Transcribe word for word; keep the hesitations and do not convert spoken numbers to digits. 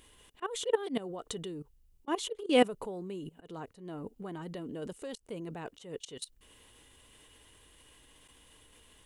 How should I know what to do? Why should he ever call me, I'd like to know, when I don't know the first thing about churches?